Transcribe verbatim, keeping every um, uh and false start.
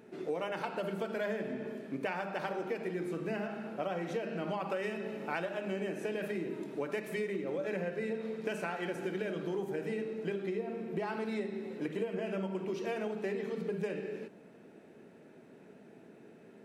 ورانا حتى في الفترة هذه نتاع التحركات اللي رصدناها راهي جاتنا معطيات على أن ناس سلفية وتكفيرية وإرهابية تسعى إلى استغلال الظروف هذه للقيام بعمليات. الكلام هذا ما قلتوش أنا والتاريخ يثبت ذلك.